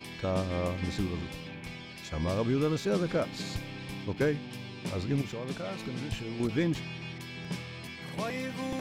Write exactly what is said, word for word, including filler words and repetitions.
כמסירות הזאת. שמע רבי יהודה הנשיא וכעס, אוקיי? אז אם הוא שמע וכעס, כנראה שהוא הבין ש...